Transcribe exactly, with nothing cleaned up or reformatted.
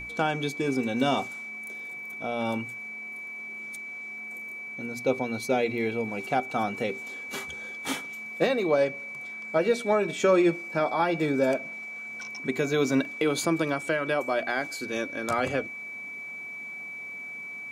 time just isn't enough. Um, and the stuff on the side here is all my Kapton tape. Anyway, I just wanted to show you how I do that, because it was an it was something I found out by accident, and I have